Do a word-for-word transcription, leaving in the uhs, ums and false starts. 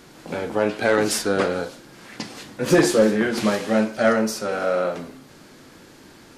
Uh, grandparents, uh, this right here is my grandparents' uh,